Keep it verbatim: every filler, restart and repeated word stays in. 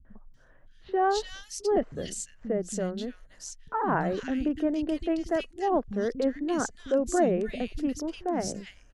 Just, Just listen, listen, said Jonas. I am beginning to think that Walter is not so brave as people say.